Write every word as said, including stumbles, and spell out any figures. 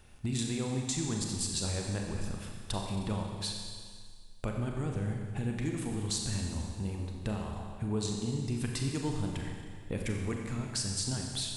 These are the only two instances I have met with of talking dogs. But my brother had a beautiful little spaniel named Doll, who was an indefatigable hunter after woodcocks and snipes.